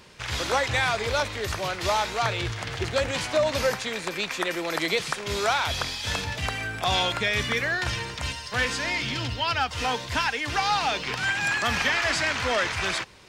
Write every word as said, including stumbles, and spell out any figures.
But right now, the illustrious one, Rod Roddy, is going to extol the virtues of each and every one of you. Get Rod. Okay, Peter. Tracy, you won a Flocati rug from Janice Imports. This